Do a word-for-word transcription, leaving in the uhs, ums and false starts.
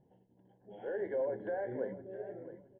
There you go, exactly.